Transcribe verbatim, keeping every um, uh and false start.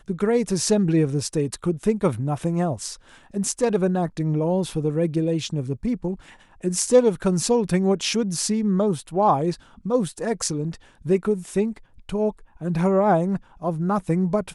The Great Assembly of the States could think of nothing else. Instead of enacting laws for the regulation of the people, instead of consulting what should seem most wise, most excellent, they could think, talk, and harangue of nothing but